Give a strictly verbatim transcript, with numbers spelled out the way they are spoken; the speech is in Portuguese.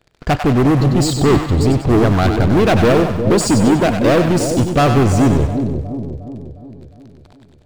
Categoria de biscoitos inclui a marca Mirabel, Docilida, Elvis e Pavesino.